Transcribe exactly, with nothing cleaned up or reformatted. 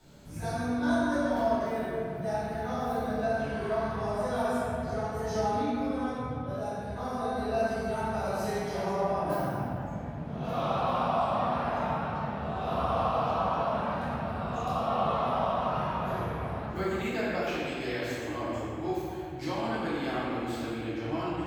زمینبند قادر در کنار ملت ایران حاضر است جانفشانی کند و در کنار ملت ایران بر عرصه جهاد آمد. و دیگر بخش دیگری از سخنان خود گفت جان ولی امر مسلمین جهان